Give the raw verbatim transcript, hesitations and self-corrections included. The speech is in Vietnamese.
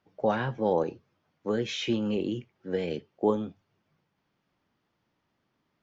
Quá vội với suy nghĩ về Quân